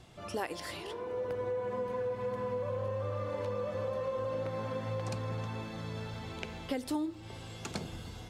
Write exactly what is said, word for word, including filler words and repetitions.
تلاقي الخير. كلثوم